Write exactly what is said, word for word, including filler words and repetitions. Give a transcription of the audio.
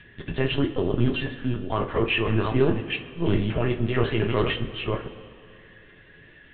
is potentially a little bit to one approach in this field. The twenty from zero scene approach. Sure.